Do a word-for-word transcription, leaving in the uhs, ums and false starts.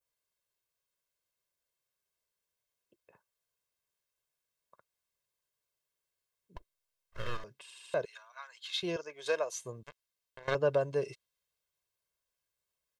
Evet, süper ya. Yani iki şehir de güzel aslında. Bu arada ben de